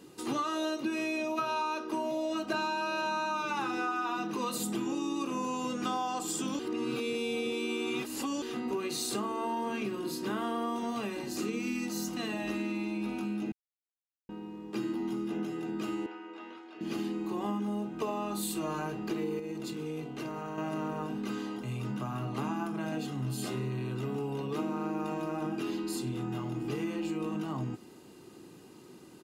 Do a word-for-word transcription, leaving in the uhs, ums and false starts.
Quando eu acordar, costuro nosso grifo, pois sonhos não existem. Como posso acreditar em palavras no celular, se não vejo, não